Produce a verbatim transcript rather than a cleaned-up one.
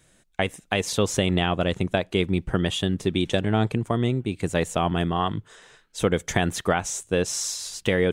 I th- I still say now that I think that gave me permission to be gender nonconforming, because I saw my mom sort of transgress this stereo